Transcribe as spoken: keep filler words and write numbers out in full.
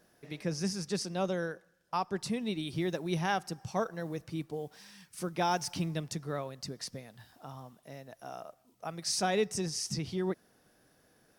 because this is just another opportunity here that we have to partner with people for God's kingdom to grow and to expand. Um, and uh, I'm excited to to hear what